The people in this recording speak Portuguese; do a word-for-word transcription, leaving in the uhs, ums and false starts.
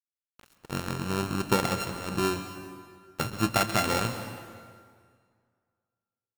um litoral chamado de Itacaré.